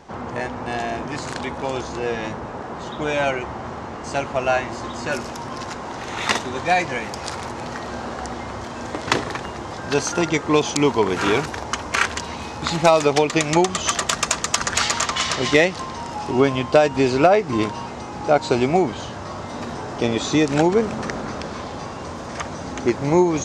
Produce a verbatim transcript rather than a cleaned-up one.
And uh, this is because the square self-aligns itself to the guide rail. Let's take a close look over here. You see how the whole thing moves? Okay? When you tighten this lightly, it actually moves. Can you see it moving? It moves